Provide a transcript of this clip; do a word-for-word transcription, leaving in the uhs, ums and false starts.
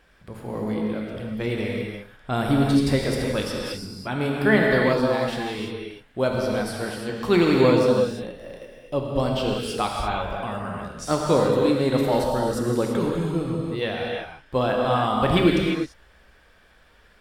before we ended up invading, uh, he would just take us to places. I mean, granted, there wasn't actually weapons of mass destruction. There clearly was a, a bunch of stockpiled armaments. Of course, we made a false premise. It was like, go, go, go. Yeah, but um, but he would. He would